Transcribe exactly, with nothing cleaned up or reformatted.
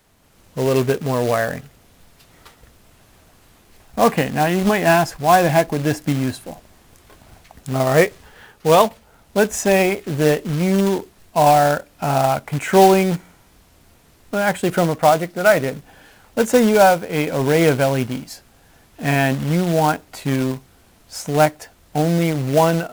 a little bit more wiring. Okay, now you might ask, why the heck would this be useful? All right, well, let's say that you are uh, controlling, well, actually from a project that I did. Let's say you have an array of L E Ds and you want to select only one